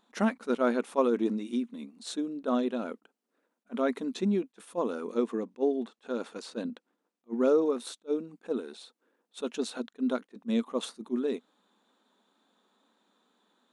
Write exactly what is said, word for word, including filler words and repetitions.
track that I had followed in the evening soon died out, and I continued to follow over a bald turf ascent a row of stone pillars, such as had conducted me across the Goulet.